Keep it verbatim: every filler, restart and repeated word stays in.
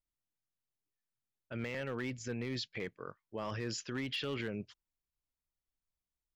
A man reads the newspaper while his three children play.